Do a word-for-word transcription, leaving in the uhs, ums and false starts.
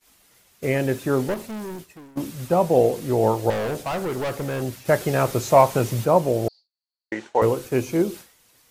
And if you're looking to double your rolls, I would recommend checking out the Softness Double Roll toilet tissue.